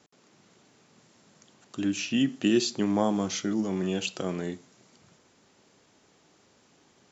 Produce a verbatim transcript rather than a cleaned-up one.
включи песню мама шила мне штаны